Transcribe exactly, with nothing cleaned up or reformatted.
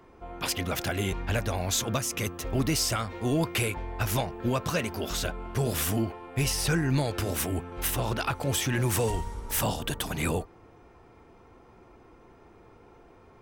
Parce qu'ils doivent aller à la danse, au basket, au dessin, au hockey, avant ou après les courses. Pour vous, et seulement pour vous, Ford a conçu le nouveau Ford Tourneo.